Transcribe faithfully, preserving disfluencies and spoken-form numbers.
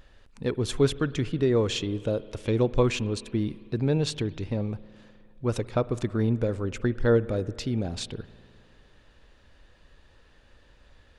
It was whispered to Hideyoshi that the fatal potion was to be administered to him with a cup of the green beverage prepared by the tea master.